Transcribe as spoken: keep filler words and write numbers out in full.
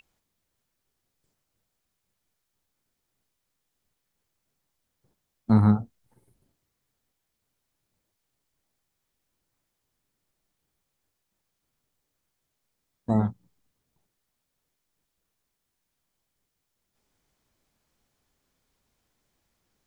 Aham. Tá.